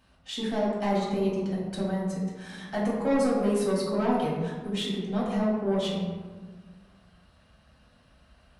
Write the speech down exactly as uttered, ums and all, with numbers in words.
She felt agitated and tormented, and the cause of this was Kurakin, whom she could not help watching.